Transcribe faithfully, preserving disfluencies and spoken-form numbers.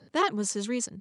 That was his reason.